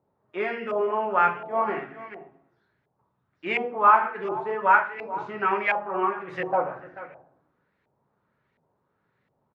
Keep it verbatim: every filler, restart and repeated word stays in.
इन दोनों वाक्यों में एक वाक्य दूसरे वाक्य किसी नाउन या प्रोनाउन की विशेषता है।